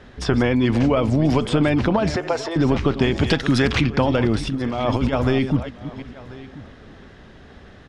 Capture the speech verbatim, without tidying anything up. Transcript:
Semaine et vous, à vous, votre semaine, comment elle s'est passée de votre côté? Peut-être que vous avez pris le temps d'aller au cinéma, regarder, écouter.